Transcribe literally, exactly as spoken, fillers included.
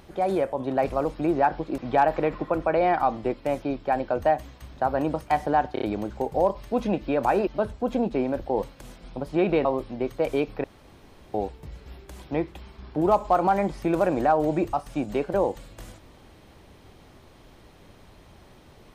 क्या ही है PUBG light वालों, प्लीज़ यार कुछ ग्यारह क्रेडिट कूपन पड़े हैं, अब देखते हैं कि क्या निकलता है। ज़्यादा नहीं, बस एस एल आर चाहिए मुझको और कुछ नहीं चाहिए भाई, बस कुछ नहीं चाहिए मेरे को, बस यही दे। देखते हैं एक ओ स्निट पूरा परमानेंट सिल्वर मिला, वो भी अस्सी, देख रहे हो।